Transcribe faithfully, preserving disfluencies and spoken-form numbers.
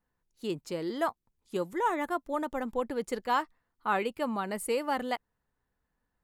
என் செல்லம், எவ்ளோ அழகா பூனை படம் போட்டு வச்சிருக்கா, அழிக்க மனசே வரல.